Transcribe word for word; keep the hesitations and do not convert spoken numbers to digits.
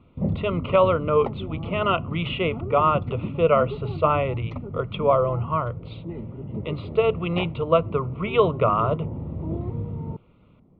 Tim Keller notes, we cannot reshape God to fit our society or to our own hearts. Instead, we need to let the real God